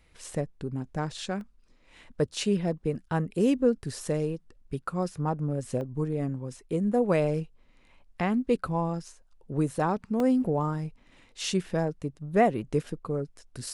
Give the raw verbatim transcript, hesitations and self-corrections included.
said to Natasha, but she had been unable to say it because Mademoiselle Bourienne was in the way, and because, without knowing why, she felt it very difficult to